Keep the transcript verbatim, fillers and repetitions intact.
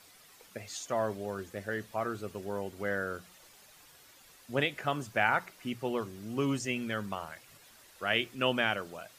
the Star Wars, the Harry Potters of the world, where when it comes back, people are losing their mind, right? No matter what.